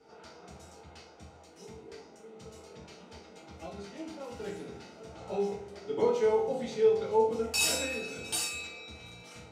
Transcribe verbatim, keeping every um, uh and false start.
Anders geen geld trekken. Om de bootsshow officieel te openen. Ja, dit is het.